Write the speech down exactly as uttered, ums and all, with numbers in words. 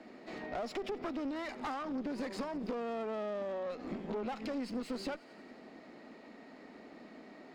Est-ce que tu peux donner un ou deux exemples de, de l'archaïsme social ?